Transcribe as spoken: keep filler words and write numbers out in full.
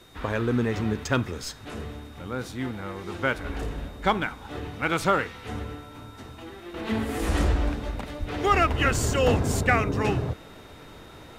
By eliminating the Templars. The less you know, the better. Come now, let us hurry. Put up your sword, scoundrel!